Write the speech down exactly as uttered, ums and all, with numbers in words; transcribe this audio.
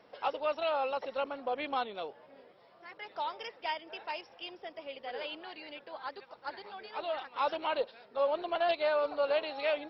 ಅದಕ್ಕೋಸ್ಕರ ಎಲ್ಲ ಸಿದ್ದರಾಮಯ್ಯ ಅಭಿಮಾನಿ ನಾವು. ಕಾಂಗ್ರೆಸ್ ಗ್ಯಾರಂಟಿ ಫೈವ್ ಸ್ಕೀಮ್ಸ್ ಅಂತ ಹೇಳಿದಾರಲ್ಲ, ಇನ್ನೂರು ಯೂನಿಟ್ ಅದು ಅದನ್ನ ನೋಡಿ ಅದು ಮಾಡಿ ಒಂದು ಮನೆಗೆ ಒಂದು ಲೇಡೀಸ್ಗೆ